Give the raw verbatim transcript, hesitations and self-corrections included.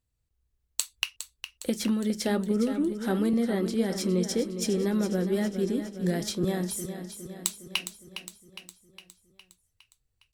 Ekimuri kya bururu hamwe n'erangi ya kinekye kiine amababi abiri ga kinyaatsi.